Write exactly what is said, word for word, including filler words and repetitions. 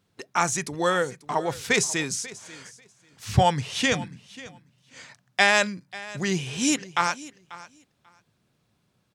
as it were, our faces from him, and we hid at